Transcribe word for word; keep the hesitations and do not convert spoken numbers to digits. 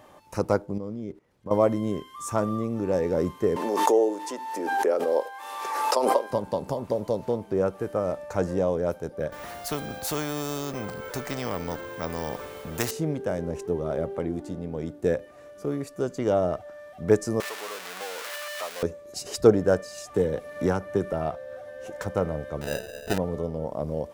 叩くのに周りにさんにんぐらいがいて、向こう打ちって言ってあのトントントントントントントントンとやってた鍛冶屋をやってて、そ, そういう時にはもうあの弟子みたいな人がやっぱりうちにもいて、そういう人たちが別のところにもあの独り立ちしてやってた方なんかも熊本のあの